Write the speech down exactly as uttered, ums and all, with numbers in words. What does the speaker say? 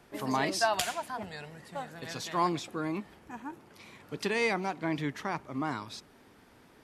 for mice. It's a strong spring. Uh-huh. But today I'm not going to trap a mouse.